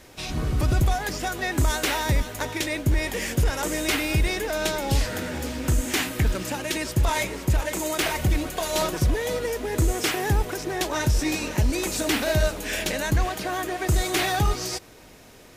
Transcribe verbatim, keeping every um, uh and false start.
For the first time in my life, I can admit that I really needed her. Cause I'm tired of this fight, tired of going back and forth. It's mainly with myself, cause now I see I need some help. And I know I tried everything else.